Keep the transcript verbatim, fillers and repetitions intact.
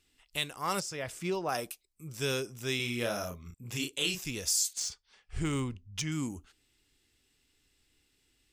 And honestly, I feel like the the um, the atheists who do